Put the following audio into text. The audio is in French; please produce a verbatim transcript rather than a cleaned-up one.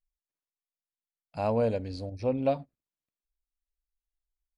Ah ouais, la maison jaune là?